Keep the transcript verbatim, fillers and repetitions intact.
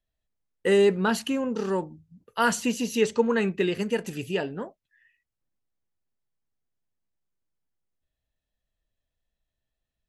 Eh, más que un robot. Ah, sí, sí, sí, es como una inteligencia artificial, ¿no?